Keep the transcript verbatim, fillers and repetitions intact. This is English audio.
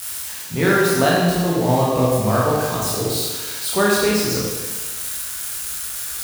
Mirrors led into the wall above marble consoles. Squarespace is a